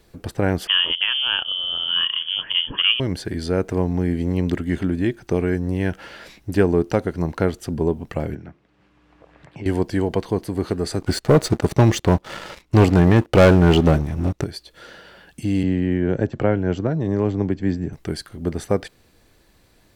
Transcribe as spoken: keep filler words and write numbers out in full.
Постараемся. Из-за этого мы виним других людей, которые не делают так, как нам кажется было бы правильно. И вот его подход выхода с этой ситуации, это в том, что нужно иметь правильные ожидания, да, то есть и эти правильные ожидания, они должны быть везде, то есть как бы достаточно